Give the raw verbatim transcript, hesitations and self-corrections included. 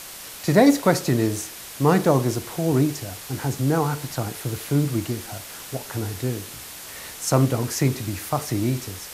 Today's question is, my dog is a poor eater and has no appetite for the food we give her. What can I do? Some dogs seem to be fussy eaters.